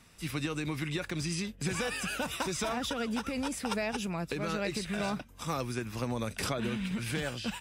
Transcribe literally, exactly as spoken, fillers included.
Il faut dire des mots vulgaires comme zizi, zézette, c'est ça? Ah, j'aurais dit pénis ou verge, moi, tu eh vois, ben, j'aurais été plus loin. Ah, vous êtes vraiment d'un cradoc, verge.